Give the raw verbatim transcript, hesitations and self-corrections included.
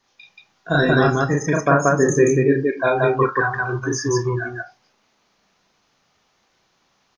Además, es capaz de ser detectable por cámaras de seguridad.